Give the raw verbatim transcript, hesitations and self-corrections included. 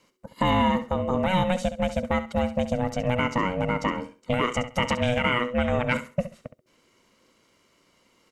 เออผมผมไม่ไม่คิดไม่คิดว่าไม่ไม่คิดว่าจะไม่น่าใจไม่น่าใจหรืออาจจะจะจะมีก็ได้ไม่รู้นะ